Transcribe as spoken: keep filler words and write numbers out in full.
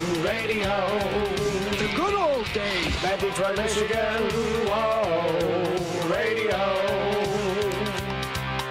Radio. The good old days. That Detroit, Michigan. Whoa. Radio.